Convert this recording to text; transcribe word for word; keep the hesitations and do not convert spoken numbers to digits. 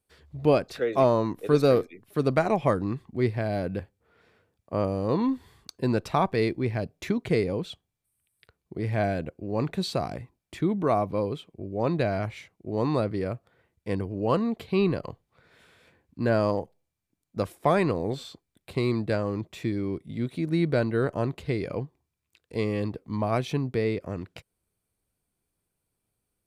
But Crazy. um, It for is the crazy. for the Battle Harden, we had um in the top eight we had two K Os, we had one Kasai, two Bravos, one Dash, one Levia, and one Kano. Now, the finals came down to Yuki Lee Bender on K O and Majin Bey on K